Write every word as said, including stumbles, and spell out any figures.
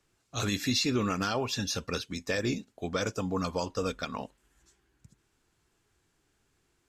Edifici d'una nau sense presbiteri, cobert amb una volta de canó.